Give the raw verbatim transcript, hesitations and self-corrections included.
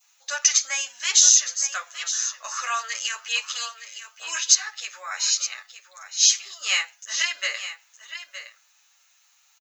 utoczyć najwyższym stopniem ochrony i opieki kurczaki właśnie, świnie, ryby.